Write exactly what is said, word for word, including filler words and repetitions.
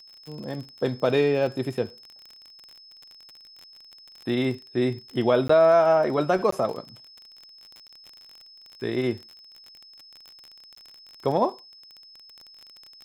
en, en pared artificial. Sí, sí. Igual da, igual da cosa, weón. Sí. ¿Cómo?